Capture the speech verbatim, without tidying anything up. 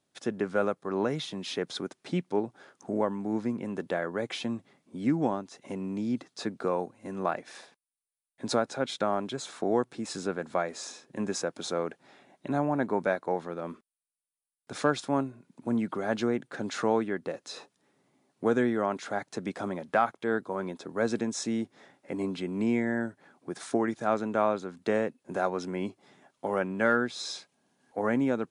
to develop relationships with people who are moving in the direction you want and need to go in life. And so I touched on just four pieces of advice in this episode, and I want to go back over them. The first one, when you graduate, control your debt. Whether you're on track to becoming a doctor, going into residency, an engineer with forty thousand dollars of debt, that was me, or a nurse, or any other